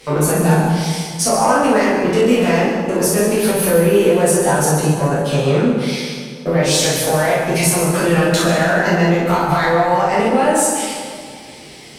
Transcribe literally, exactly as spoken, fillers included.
Moments like that. So on we went, we did the event, it was going to be for thirty, it was a thousand people that came, registered for it, because someone put it on Twitter, and then it got viral, and it was,